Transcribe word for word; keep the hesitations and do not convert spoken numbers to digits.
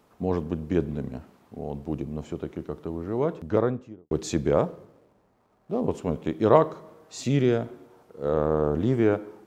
может быть, бедными вот, будем, но все-таки как-то выживать. Гарантировать себя. Да, вот смотрите, Ирак, Сирия, э, Ливия.